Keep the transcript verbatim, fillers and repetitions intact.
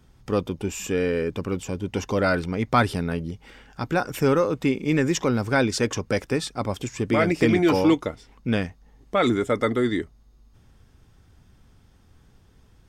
πρώτο τους, το πρώτο του ατού, το σκοράρισμα. Υπάρχει ανάγκη. Απλά θεωρώ ότι είναι δύσκολο να βγάλεις έξω παίκτες από αυτούς που σε πήγαν τελικό. Αν είχε μείνει ο Σλούκας. Ναι. Πάλι δεν θα ήταν το ίδιο.